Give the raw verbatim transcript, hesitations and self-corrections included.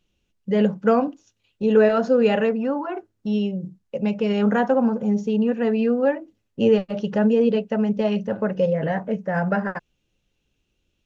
de los prompts y luego subí a reviewer y me quedé un rato como en senior reviewer y de aquí cambié directamente a esta porque ya la estaban bajando